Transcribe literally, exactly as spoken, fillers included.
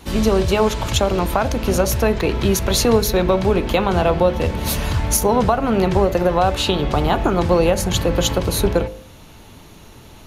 Видела девушку в черном фартуке за стойкой и спросила у своей бабули, кем она работает. Слово «бармен» мне было тогда вообще непонятно, но было ясно, что это что-то супер